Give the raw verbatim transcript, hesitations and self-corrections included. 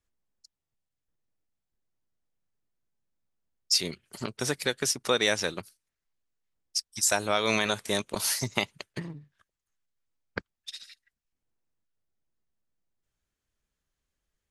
Sí, entonces creo que sí podría hacerlo. Quizás lo hago en menos tiempo.